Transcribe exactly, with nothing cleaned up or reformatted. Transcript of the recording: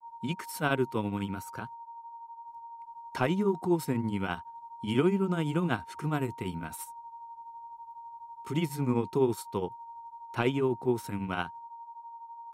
いくつあると思いますか？太陽光線にはいろいろな色が含まれています。プリズムを通すと太陽光線は